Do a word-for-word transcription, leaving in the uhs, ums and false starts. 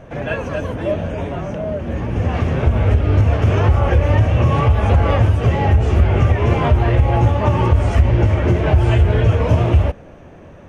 That's, that's